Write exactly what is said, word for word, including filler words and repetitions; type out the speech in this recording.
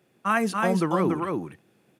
Eyes, Eyes on the road. On the road.